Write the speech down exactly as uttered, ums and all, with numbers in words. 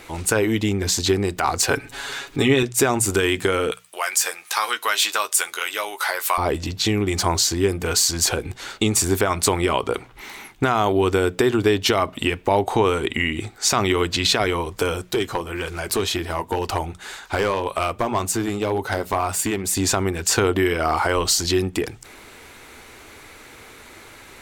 在预定的时间内达成。因为这样子的一个完成，它会关系到整个药物开发以及进入临床实验的时程，因此是非常重要的。那我的 day to day job 也包括了与上游以及下游的对口的人来做协调沟通，还有呃帮忙制定药物开发 C M C 上面的策略啊，还有时间点。